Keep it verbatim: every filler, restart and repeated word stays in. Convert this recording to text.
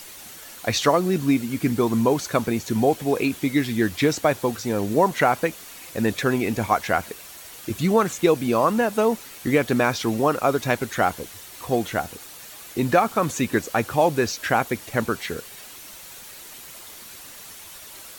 I strongly believe that you can build most companies to multiple eight figures a year just by focusing on warm traffic and then turning it into hot traffic. If you want to scale beyond that though, you're going to have to master one other type of traffic, cold traffic. In Dot Com Secrets, I call this traffic temperature.